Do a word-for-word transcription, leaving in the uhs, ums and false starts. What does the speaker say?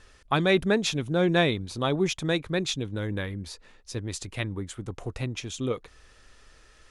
"I made mention of no names, and I wish to make mention of no names," said Mister Kenwigs with a portentous look.